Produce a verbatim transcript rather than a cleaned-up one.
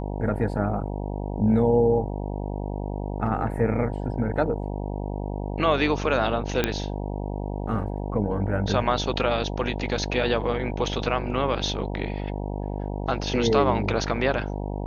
gracias a no a, a cerrar sus mercados. No, digo fuera de aranceles. Ah, ¿cómo? En plan, O sea, más otras políticas que haya impuesto Trump nuevas o que antes no estaban, eh, aunque las cambiara.